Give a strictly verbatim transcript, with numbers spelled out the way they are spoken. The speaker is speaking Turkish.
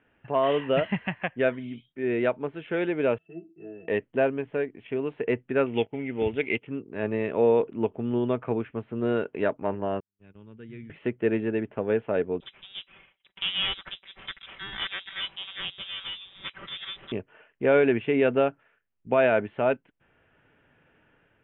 pahalı da. Ya bir, e, yapması şöyle biraz şey. e, Etler mesela şey olursa et biraz lokum gibi olacak. Etin yani o lokumluğuna kavuşmasını yapman lazım. Yani ona da ya yüksek derecede bir tavaya sahip olacaksın. Ya, ya öyle bir şey ya da bayağı bir saat